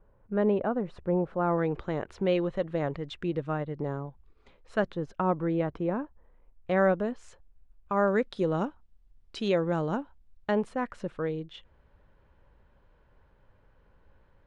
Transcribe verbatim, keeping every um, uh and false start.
Many other spring-flowering plants may with advantage be divided now, such as Aubrietia, Arabis, Auricula, Tiarella, and Saxifrage.